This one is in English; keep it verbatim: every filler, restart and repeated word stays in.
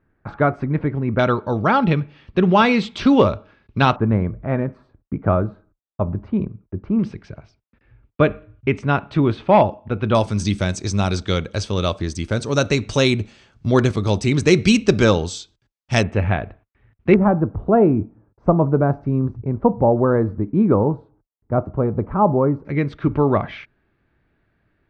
Prescott's significantly better around him, then why is Tua not the name? And it's because of the team, the team's success. But it's not Tua's fault that the Dolphins' defense is not as good as Philadelphia's defense, or that they played more difficult teams. They beat the Bills head to head. They've had to play some of the best teams in football, whereas the Eagles got to play the Cowboys against Cooper Rush.